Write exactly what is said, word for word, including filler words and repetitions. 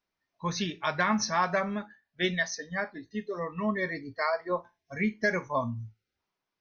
Così ad Hans Adam venne assegnato il titolo non ereditario "Ritter von".